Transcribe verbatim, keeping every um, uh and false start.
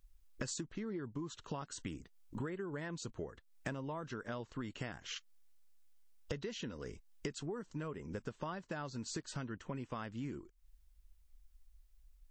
a superior boost clock speed, greater RAM support, and a larger L three cache. Additionally, it's worth noting that the five thousand six hundred twenty-five U